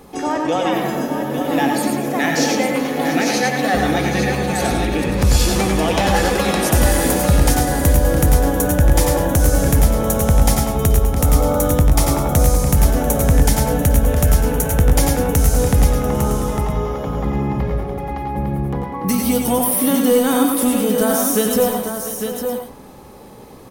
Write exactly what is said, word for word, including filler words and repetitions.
دیگه قفل دلم توی دستته